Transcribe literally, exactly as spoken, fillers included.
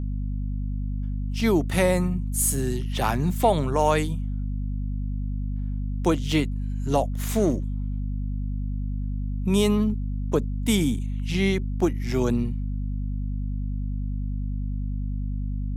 照片自然风来，不亦乐乎。因不地而不润。